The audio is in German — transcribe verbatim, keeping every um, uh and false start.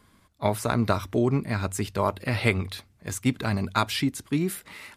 auf seinem Dachboden. Er hat sich dort erhängt. Es gibt einen Abschiedsbrief